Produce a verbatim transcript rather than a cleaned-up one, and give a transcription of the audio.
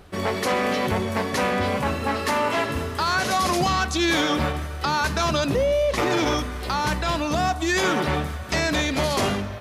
I don't want you, I don't need you, I don't love you anymore.